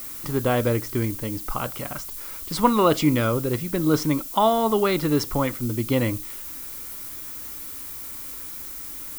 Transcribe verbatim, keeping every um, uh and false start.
to the Diabetics Doing Things podcast. Just wanted to let you know that if you've been listening all the way to this point from the beginning,